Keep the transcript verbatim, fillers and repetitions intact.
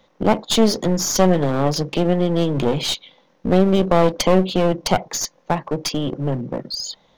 Lectures and seminars are given in English, mainly by Tokyo Tech's faculty members.